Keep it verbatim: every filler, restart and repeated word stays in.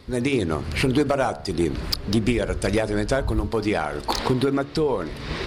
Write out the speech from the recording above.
Nadino, sono due barattoli di birra tagliati a metà con un po' di alcol, con due mattoni.